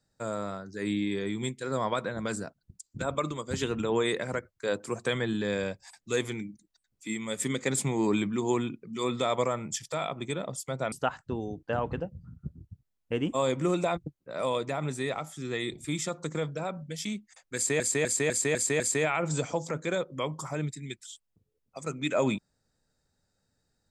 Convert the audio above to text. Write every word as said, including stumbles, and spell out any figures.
آه زي يومين ثلاثه مع بعض انا بزهق. لا برضو ما فيهاش غير اللي هو ايه اخرك آه، تروح تعمل آه، دايفنج في م- في مكان اسمه البلو هول. البلو هول ده عباره عن، شفتها قبل كده او سمعت عنه؟ تحت وبتاع وكده، هي دي. اه البلو هول ده عامل، اه دي عامله زي، عارف زي في شط كده في دهب ماشي. بس هي بس هي بس هي بس هي, بس هي, بس هي عارف زي حفره كده بعمق حوالي مئتين متر. حفره كبير قوي.